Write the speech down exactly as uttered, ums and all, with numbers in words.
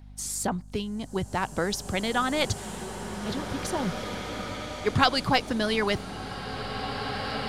something with that verse printed on it? I don't think so. You're probably quite familiar with